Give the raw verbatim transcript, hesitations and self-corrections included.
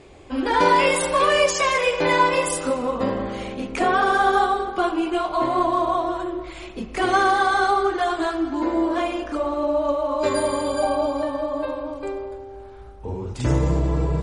Nais mo'y siya rin nais ko. Ikaw, Panginoon, ikaw lang ang buhay ko. O Diyos,